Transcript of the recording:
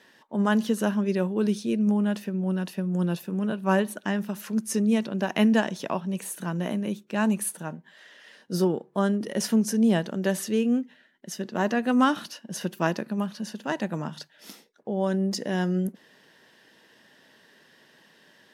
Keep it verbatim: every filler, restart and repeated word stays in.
Und manche Sachen wiederhole ich jeden Monat für Monat für Monat für Monat, weil es einfach funktioniert und da ändere ich auch nichts dran, da ändere ich gar nichts dran. So, und es funktioniert und deswegen, es wird weitergemacht, es wird weitergemacht, es wird weitergemacht. Und ähm,